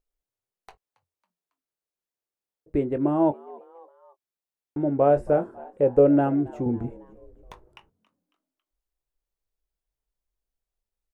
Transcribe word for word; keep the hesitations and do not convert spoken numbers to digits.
Pinje maoko Mombasa e dho nam chumbi